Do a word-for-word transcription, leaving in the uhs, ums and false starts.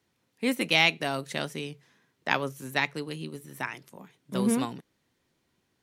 Here's the gag, though, Chelsea. That was exactly what he was designed for, those mm-hmm. moments.